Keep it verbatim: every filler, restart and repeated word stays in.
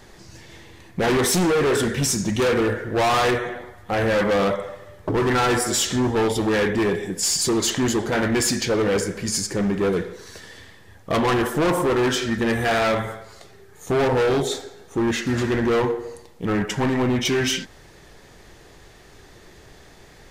Now you'll see later as we piece it together why I have uh, organized the screw holes the way I did. It's so the screws will kind of miss each other as the pieces come together. Um, on your four footers, you're going to have four holes where your screws are going to go, and on your twenty-one inchers,